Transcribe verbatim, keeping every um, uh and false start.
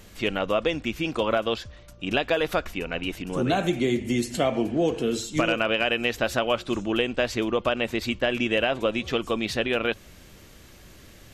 a veinticinco grados y la calefacción a diecinueve. Para navegar en estas aguas turbulentas, Europa necesita liderazgo, ha dicho el comisario